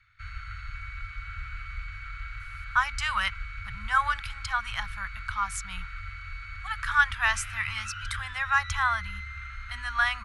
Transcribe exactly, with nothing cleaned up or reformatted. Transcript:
I do it, but no one can tell the effort it costs me. What a contrast there is between their vitality and the languor